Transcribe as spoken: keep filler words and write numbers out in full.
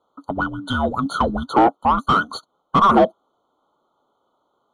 the way we do until we talk through things. I don't know.